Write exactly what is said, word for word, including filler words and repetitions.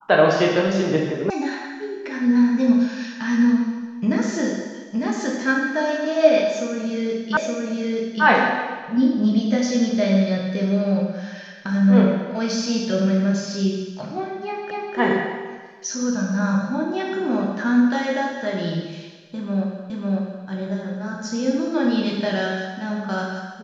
たら教えて欲しいんですけど。何かな、でも、あの、ナス、ナス単体で、そういう、そういう、いはい。に煮浸しみたいのやっても、あの、うん。美味しいと思いますし、こんにゃはい。く、そうだな、こんにゃくも単体だったり、でもでも、あれだよな、つゆののに入れたら、なんか